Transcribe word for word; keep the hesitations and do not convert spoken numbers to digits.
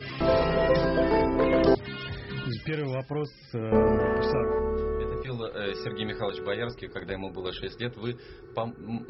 Первый вопрос. Э, Это пел э, Сергей Михайлович Боярский, когда ему было шесть лет. Вы, по